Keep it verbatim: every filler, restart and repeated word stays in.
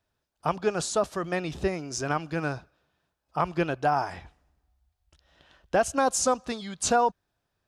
I'm going to suffer many things and I'm going to I'm going to die. That's not something you tell